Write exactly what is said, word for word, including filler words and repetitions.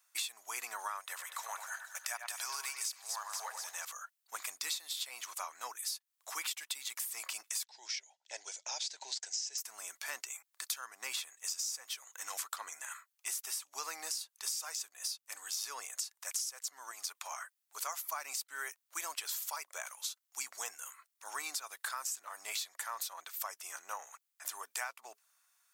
waiting around every corner. Adaptability is more important than ever. When conditions change without notice, quick strategic thinking is crucial. And with obstacles consistently impending, determination is essential in overcoming them. It's this willingness, decisiveness, and resilience that sets Marines apart. With our fighting spirit, we don't just fight battles, we win them. Marines are the constant our nation counts on to fight the unknown. And through adaptable